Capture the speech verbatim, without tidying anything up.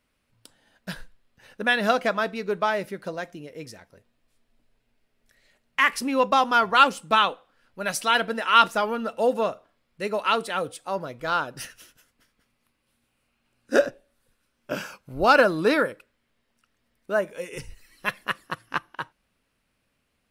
The Man in Hellcat might be a good buy if you're collecting it. Exactly. Ask me about my Roush bout. When I slide up in the ops, I run the over. They go, ouch, ouch. Oh, my God. What a lyric. Like...